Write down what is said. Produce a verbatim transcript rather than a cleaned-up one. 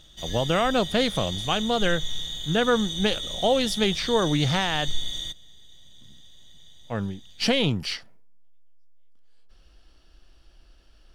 Well, there are no payphones. My mother never, ma- always made sure we had, pardon me, change.